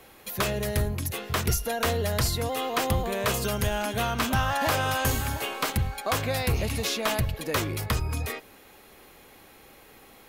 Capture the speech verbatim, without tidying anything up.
diferente esta relación, que eso me haga mal. Hey. Ok, este es Shaq David.